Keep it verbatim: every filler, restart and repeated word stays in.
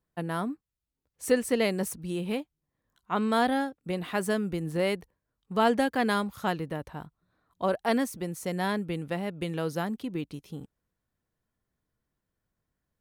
کا نام سلسلہ نسب یہ ہے عمارہ بن حزم بن زید والدہ کا نام خالدہ تھا اور انس بن سنان بن وہب بن لوذان کی بیٹی تھیں۔